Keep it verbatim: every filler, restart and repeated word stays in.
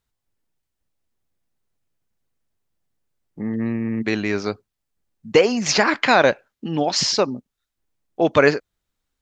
Hum, beleza. Dez já, cara? Nossa, mano. Ô, parece.